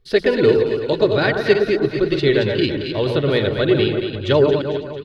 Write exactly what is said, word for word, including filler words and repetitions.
సెకండ్లో ఒక వాట్ శక్తి ఉత్పత్తి చేయడానికి అవసరమైన పనిని జౌల్